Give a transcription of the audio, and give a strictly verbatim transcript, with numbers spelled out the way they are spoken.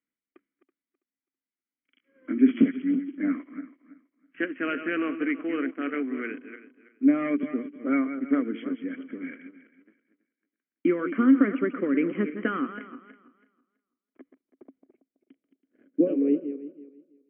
I'm just checking now. Shall, shall I turn off the recorder and start over with it? No, it's good. Well, it probably should, yes. Go ahead. Your conference recording has stopped. Well,